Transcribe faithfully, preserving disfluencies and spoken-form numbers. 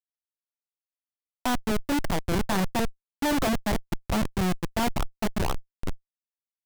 但係中途點誕生，香港喺香港唔而家打不還。